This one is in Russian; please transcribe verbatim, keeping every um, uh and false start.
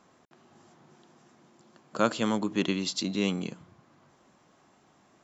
как я могу перевести деньги